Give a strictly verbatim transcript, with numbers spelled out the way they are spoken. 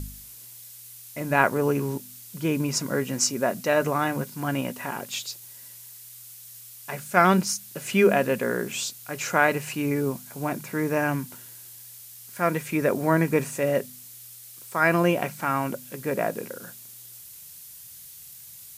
And that really gave me some urgency, that deadline with money attached. I found a few editors. I tried a few. I went through them, found a few that weren't a good fit. Finally, I found a good editor.